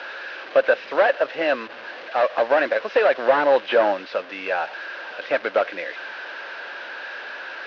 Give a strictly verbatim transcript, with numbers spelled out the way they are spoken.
But the threat of him, uh, a running back, let's say like Ronald Jones of the uh, Tampa Bay Buccaneers.